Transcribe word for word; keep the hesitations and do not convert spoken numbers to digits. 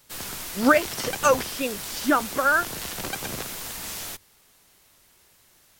Rift Ocean Jumper!